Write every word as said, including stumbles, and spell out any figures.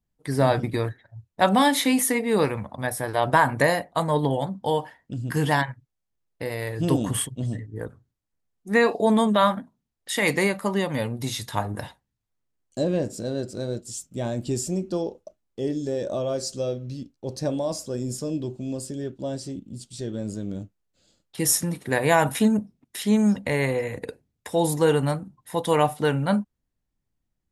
Hı Güzel bir hı, görsel. Ya ben şeyi seviyorum mesela. Ben de analoğun o hı hı, gren e, hı dokusunu hı, hı. seviyorum. Ve onu ben şeyde yakalayamıyorum dijitalde. Evet, evet, evet. İşte yani kesinlikle o elle, araçla, bir o temasla, insanın dokunmasıyla yapılan şey hiçbir şeye benzemiyor. Kesinlikle. Yani film film e, pozlarının, fotoğraflarının